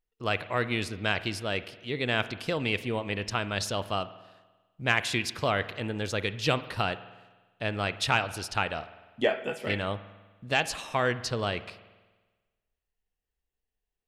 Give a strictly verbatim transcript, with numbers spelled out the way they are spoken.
like argues with Mac. He's like, you're going to have to kill me if you want me to tie myself up. Mac shoots Clark, and then there's like a jump cut, and like Childs is tied up. Yeah, that's right. You know, that's hard to like,